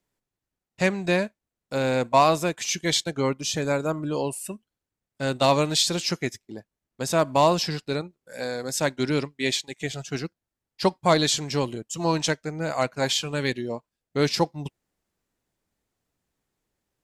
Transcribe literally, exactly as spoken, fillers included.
hem de e, bazı küçük yaşta gördüğü şeylerden bile olsun e, davranışları çok etkili. Mesela bazı çocukların e, mesela görüyorum bir yaşında iki yaşında çocuk çok paylaşımcı oluyor. Tüm oyuncaklarını arkadaşlarına veriyor. Böyle çok